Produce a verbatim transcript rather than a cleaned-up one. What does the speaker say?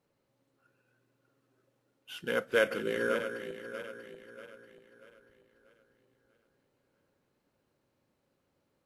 Snap that to the air.